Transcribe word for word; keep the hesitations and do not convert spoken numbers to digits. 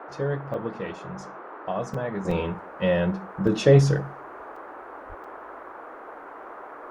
satiric publications Oz Magazine and The Chaser.